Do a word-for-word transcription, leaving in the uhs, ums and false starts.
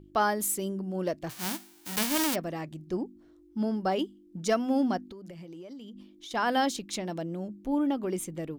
ಪಾಲ್ ಸಿಂಗ್ ಮೂಲತಃ ದೆಹಲಿಯವರಾಗಿದ್ದು, ಮುಂಬೈ, ಜಮ್ಮು ಮತ್ತು ದೆಹಲಿಯಲ್ಲಿ ಶಾಲಾ ಶಿಕ್ಷಣವನ್ನು ಪೂರ್ಣಗೊಳಿಸಿದರು.